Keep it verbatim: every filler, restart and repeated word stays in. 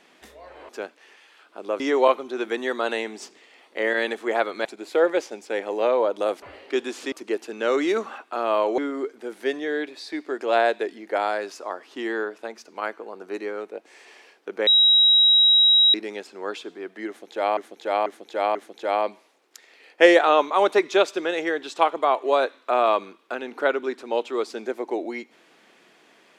I'd love you. Welcome to the Vineyard. My name's Aaron. If we haven't met to the service and say hello, I'd love, good to see, to get to know you. Uh, to the Vineyard, super glad that you guys are here. Thanks to Michael on the video, the the band leading us in worship. Be a beautiful job, beautiful job, beautiful job, beautiful job. Hey, um, I want to take just a minute here and just talk about what um, an incredibly tumultuous and difficult week